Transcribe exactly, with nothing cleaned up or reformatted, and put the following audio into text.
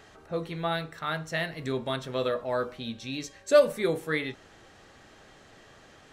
Pokemon content. I do a bunch of other R P Gs, so feel free to